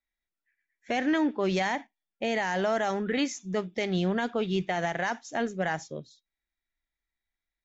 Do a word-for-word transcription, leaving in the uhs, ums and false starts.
Fer-ne un collar era alhora un risc d'obtenir una collita d'arraps als braços.